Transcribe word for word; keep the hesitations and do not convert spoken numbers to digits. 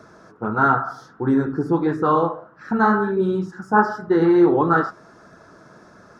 그러나 우리는 그 속에서 하나님이 사사시대에 원하시는